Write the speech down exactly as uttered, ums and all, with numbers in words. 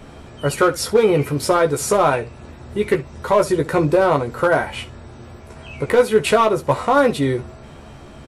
or start swinging from side to side, it could cause you to come down and crash. Because your child is behind you,